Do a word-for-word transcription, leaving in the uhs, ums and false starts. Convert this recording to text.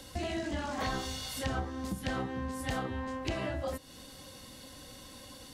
Do you know how? Snow, snow, snow.